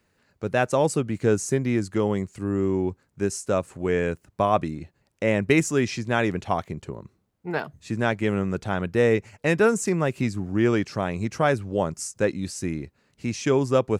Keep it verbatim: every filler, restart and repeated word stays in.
But that's also because Cindy is going through this stuff with Bobby. And basically, she's not even talking to him. No. She's not giving him the time of day. And it doesn't seem like he's really trying. He tries once that you see. He shows up with